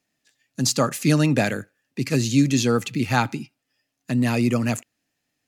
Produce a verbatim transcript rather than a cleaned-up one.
and start feeling better because you deserve to be happy. And now you don't have to.